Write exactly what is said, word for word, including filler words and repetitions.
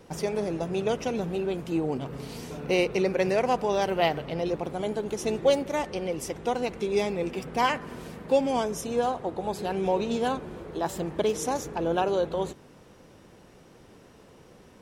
Desde el dos mil ocho al dos mil veintiuno. Eh, el emprendedor va a poder ver en el departamento en que se encuentra, en el sector de actividad en el que está, cómo han sido o cómo se han movido las empresas a lo largo de todos